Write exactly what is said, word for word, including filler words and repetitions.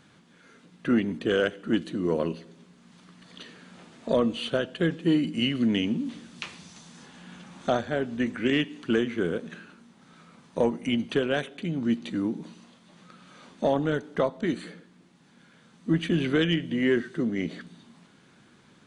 to interact with you all. On Saturday evening, I had the great pleasure of interacting with you on a topic which is very dear to me.